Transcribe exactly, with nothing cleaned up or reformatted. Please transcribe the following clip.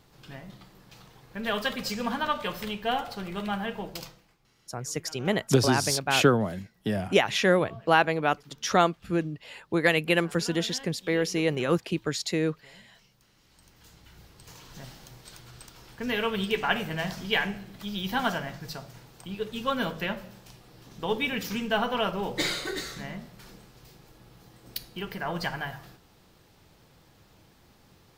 네. 근데 어차피 지금 하나밖에 없으니까 전 이것만 할 거고. It's on sixty minutes this blabbing about Sherwin. Yeah. Yeah, Sherwin blabbing about Trump and we're going to get him for seditious conspiracy and the Oath Keepers too. 네. 근데 여러분 이게 말이 되나요? 이게 안 이게 이상하잖아요. 그렇죠? 이거 이거는 어때요? 너비를 줄인다 하더라도 네. 이렇게 나오지 않아요.